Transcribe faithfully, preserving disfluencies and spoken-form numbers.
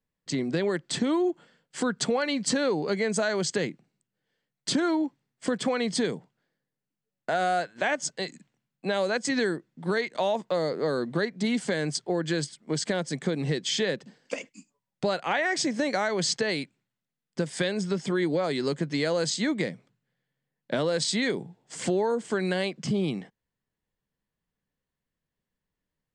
team. They were two for twenty-two against Iowa State. Two for twenty-two. Uh, that's now that's either great off uh, or great defense or just Wisconsin couldn't hit shit. But I actually think Iowa State defends the three well. You look at the L S U game. L S U four for nineteen.